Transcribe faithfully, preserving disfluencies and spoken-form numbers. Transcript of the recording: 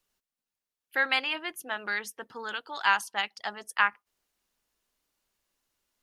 For many of its members, the political aspect of its activism